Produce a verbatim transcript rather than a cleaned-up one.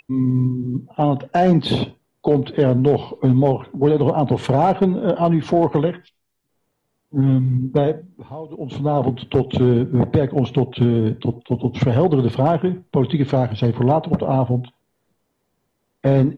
Um, aan het eind komt er nog een, worden er nog een aantal vragen uh, aan u voorgelegd. Um, wij houden ons vanavond tot, uh, we beperken ons tot, uh, tot, tot, tot verhelderende vragen. Politieke vragen zijn voor later op de avond. En